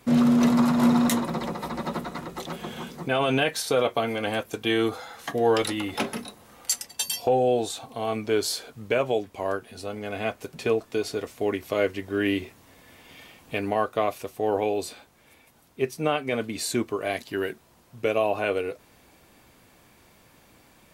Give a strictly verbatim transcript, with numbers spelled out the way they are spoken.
Now the next setup I'm going to have to do for the holes on this beveled part is I'm going to have to tilt this at a forty-five degree and mark off the four holes. It's not going to be super accurate, but I'll have it